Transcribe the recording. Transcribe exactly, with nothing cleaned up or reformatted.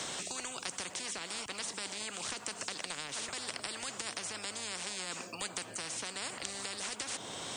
يكون التركيز عليه بالنسبة لمخطط الإنعاش. المدة الزمنية هي مدة سنة. الهدف